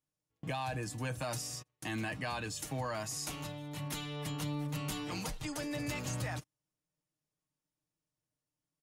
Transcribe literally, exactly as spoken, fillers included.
God is with us and that God is for us. And what you in the next step?